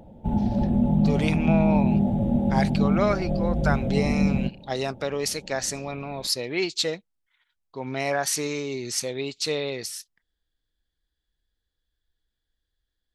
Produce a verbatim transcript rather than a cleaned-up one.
turismo arqueológico. También allá en Perú dice que hacen buenos ceviches, comer así ceviches